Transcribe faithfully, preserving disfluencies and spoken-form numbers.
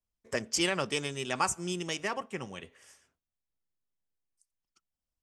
Está en China, no tiene ni la más mínima idea por qué no muere.